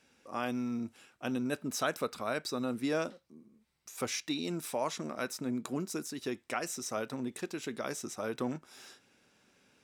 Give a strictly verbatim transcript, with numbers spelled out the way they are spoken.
einen, einen netten Zeitvertreib, sondern wir verstehen Forschung als eine grundsätzliche Geisteshaltung, eine kritische Geisteshaltung,